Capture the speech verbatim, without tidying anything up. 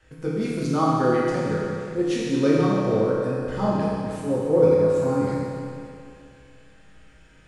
If the beef is not very tender, it should be laid on a board and pounded before boiling or frying it.